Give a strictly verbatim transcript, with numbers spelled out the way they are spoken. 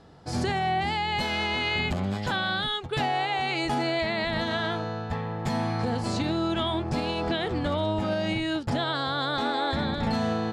Say I'm crazy, 'cause you don't think I know what you've done.